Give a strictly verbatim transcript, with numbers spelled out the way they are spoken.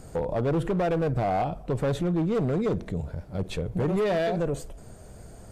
तो अगर उसके बारे में था तो फैसलों की ये नोयत क्यों है? अच्छा, फिर ये है दुरुस्त